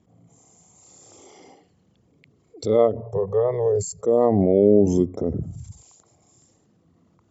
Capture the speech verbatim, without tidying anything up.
так погранвойска музыка